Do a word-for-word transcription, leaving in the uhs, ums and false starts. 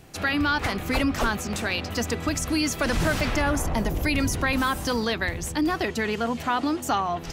Spray Mop and Freedom Concentrate. Just a quick squeeze for the perfect dose, and the Freedom Spray Mop delivers. Another dirty little problem solved.